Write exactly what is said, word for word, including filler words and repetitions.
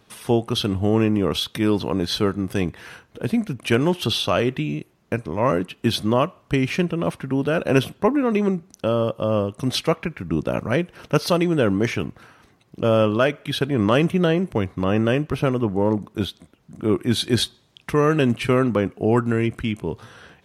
focus and hone in your skills on a certain thing. I think the general society at large is not patient enough to do that, and it's probably not even uh, uh, constructed to do that, right? That's not even their mission. Uh, like you said, you know, ninety-nine point nine nine percent of the world is is is turned and churned by ordinary people.